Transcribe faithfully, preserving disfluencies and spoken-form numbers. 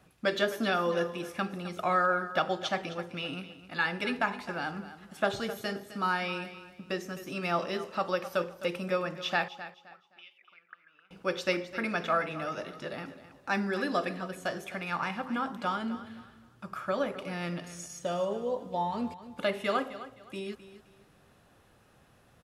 But just know that these companies are double checking with me, and I'm getting back to them, especially since my business email is public, so they can go and check, which they pretty much already know that it didn't. I'm really loving how the set is turning out. I have not done acrylic in so long, but I feel like these